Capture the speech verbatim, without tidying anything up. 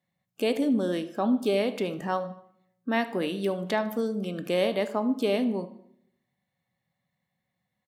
Kế thứ mười, khống chế truyền thông. Ma quỷ dùng trăm phương nghìn kế để khống chế nguồn